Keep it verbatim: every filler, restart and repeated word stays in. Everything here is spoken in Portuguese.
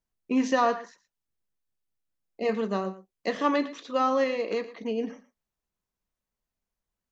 exato, é verdade. É realmente Portugal é é pequenino.